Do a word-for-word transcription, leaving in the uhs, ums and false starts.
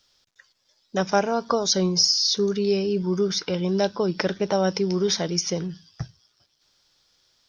Nafarroako zainzuriei buruz egindako ikerketa bati buruz ari zen.